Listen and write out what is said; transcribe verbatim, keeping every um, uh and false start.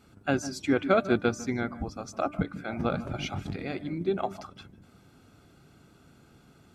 Als Stewart hörte, dass Singer großer Star Trek-Fan sei, verschaffte er ihm den Auftritt.